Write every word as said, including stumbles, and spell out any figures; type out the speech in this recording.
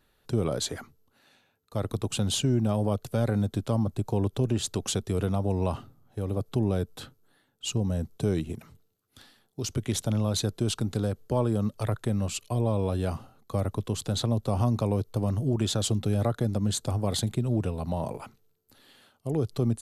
työläisiä. Karkotuksen syynä ovat väärennetyt ammattikoulutodistukset, joiden avulla he olivat tulleet Suomeen töihin. Uzbekistanilaisia työskentelee paljon rakennusalalla ja karkotusten sanotaan hankaloittavan uudisasuntojen rakentamista varsinkin Uudellamaalla. Aluetoimittaja